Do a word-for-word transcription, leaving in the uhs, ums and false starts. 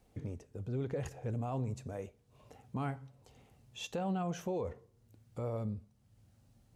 Niet. Dat bedoel ik echt helemaal niet mee. Maar stel nou eens voor, um,